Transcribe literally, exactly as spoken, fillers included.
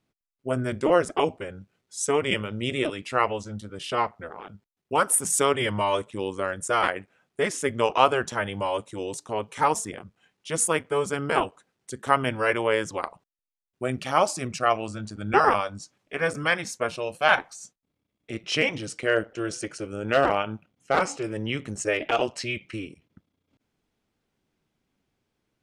When the doors open, sodium immediately travels into the shock neuron. Once the sodium molecules are inside, they signal other tiny molecules called calcium, just like those in milk, to come in right away as well. When calcium travels into the neurons, it has many special effects. It changes characteristics of the neuron faster than you can say L T P.